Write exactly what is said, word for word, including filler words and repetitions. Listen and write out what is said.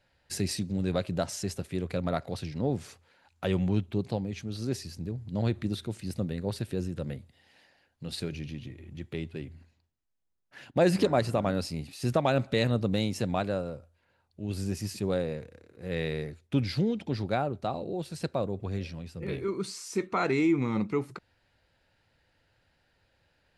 seis segunda e vai que da sexta-feira eu quero malhar costa de novo, aí eu mudo totalmente meus exercícios, entendeu? Não repito os que eu fiz também, igual você fez aí também, no seu de, de, de, de peito aí. Mas o que mais você tá malhando assim? Se você tá malhando perna também, você malha os exercícios seu é, é tudo junto, conjugado e tal, ou você separou por regiões também? Eu, eu separei, mano, pra eu ficar